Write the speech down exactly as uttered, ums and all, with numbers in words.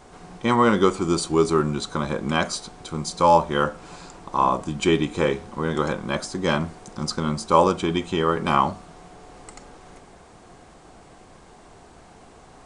And we're going to go through this wizard and just kind of hit next to install here uh, the J D K. We're going to go ahead and next again, and it's going to install the J D K right now.